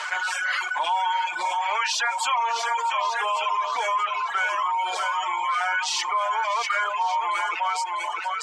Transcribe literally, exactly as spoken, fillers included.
آغوشتو کن برو اشکام ما